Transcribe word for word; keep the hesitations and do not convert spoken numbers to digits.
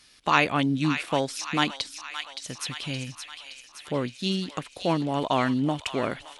Fie on you, false knight, said Sir Kay, for ye of Cornwall are not worth.